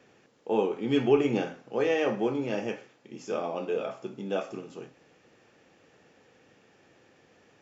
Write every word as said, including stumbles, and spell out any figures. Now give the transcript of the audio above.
oh you mean bowling ah oh ya ya bowling I have is uh on the after in the afternoon sorry